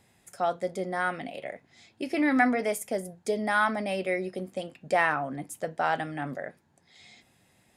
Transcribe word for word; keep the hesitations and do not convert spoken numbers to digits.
It's called the denominator. You can remember this because denominator, you can think down. It's the bottom number.